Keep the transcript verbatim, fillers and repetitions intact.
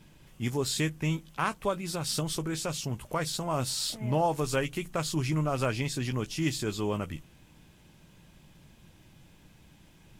E você tem atualização sobre esse assunto. Quais são as é. novas aí? O que está surgindo nas agências de notícias, ô Anabi?